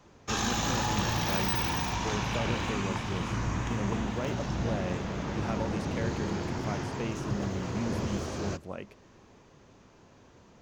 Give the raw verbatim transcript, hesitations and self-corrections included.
'Cause what's gonna happen, right? Where it felt like there was this you know, when you write a play, you have all these characters in a confined space, and then you use these sort of, like